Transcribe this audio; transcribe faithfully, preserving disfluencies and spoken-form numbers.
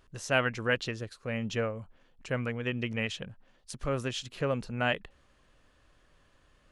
"The savage wretches!" exclaimed Joe, trembling with indignation. "Suppose they should kill him tonight."